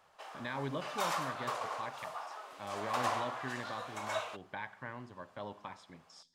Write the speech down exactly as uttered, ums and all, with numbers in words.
Now, we'd love to welcome our guests to the podcast. Uh, we always love hearing about the remarkable backgrounds of our fellow classmates.